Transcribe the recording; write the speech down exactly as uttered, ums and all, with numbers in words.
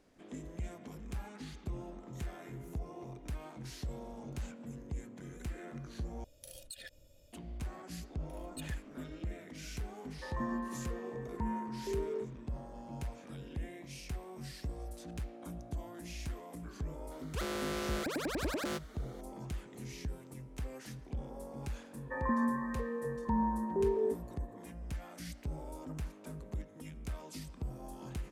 И небо наш дом, я его нашел. Мы не бережем. Тут прошло, налей еще шот, все решено. Налей еще шот, а то еще жжет. Еще не прошло. Вокруг меня шторм, так быть не должно.